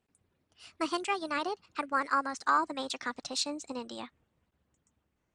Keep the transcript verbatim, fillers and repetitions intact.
Mahindra United had won almost all the major competitions in India.